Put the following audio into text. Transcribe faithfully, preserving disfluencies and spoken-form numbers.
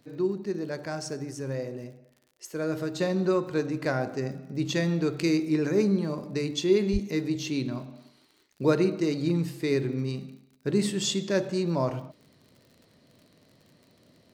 Perdute della casa di Israele, strada facendo predicate, dicendo che il regno dei cieli è vicino, guarite gli infermi, risuscitate i morti.